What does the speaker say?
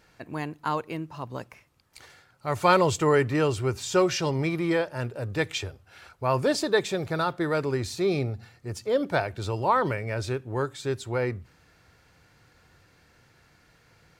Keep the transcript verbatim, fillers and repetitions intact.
when out in public. Our final story deals with social media and addiction. While this addiction cannot be readily seen, its impact is alarming as it works its way